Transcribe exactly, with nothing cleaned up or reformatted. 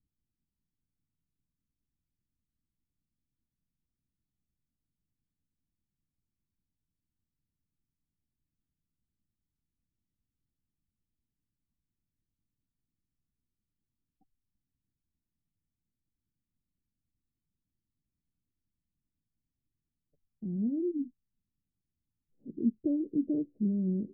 Hum, então, então assim,